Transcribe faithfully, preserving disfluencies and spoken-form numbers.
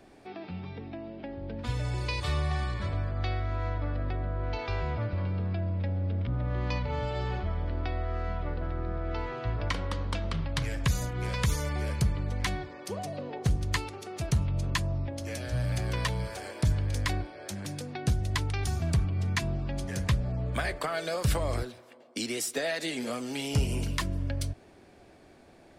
My kind of fall, it is steady on me.